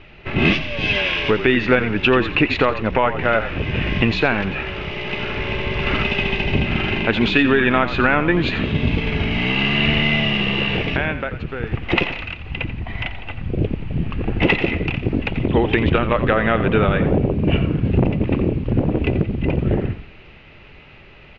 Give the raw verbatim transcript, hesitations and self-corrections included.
where B's learning the joys of kickstarting a bike uh, in sand. As you can see, really nice surroundings. And back to B. Poor things don't like going over, do they?